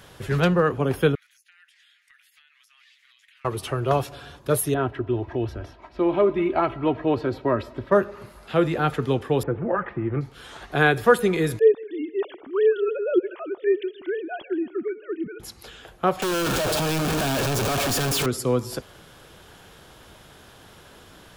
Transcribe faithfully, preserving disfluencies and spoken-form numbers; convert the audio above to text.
If you remember what I filmed at the start, where the fan was on, even though the car was turned off, that's the afterblow process. So how the afterblow process works, the first, how the afterblow process works even, uh, the first thing is basically it will allow the condensate to drain naturally for about thirty minutes. After that time, uh, it has a battery sensor, so it's